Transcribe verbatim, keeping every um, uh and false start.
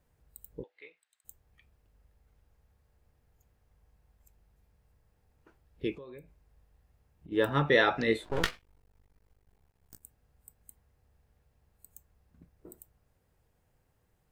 Okay ठीक हो गया। यहाँ पे आपने इसको